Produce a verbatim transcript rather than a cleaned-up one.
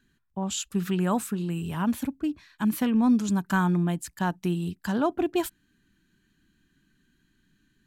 ως βιβλιόφιλοι άνθρωποι, αν θέλουμε όντως να κάνουμε έτσι κάτι καλό, πρέπει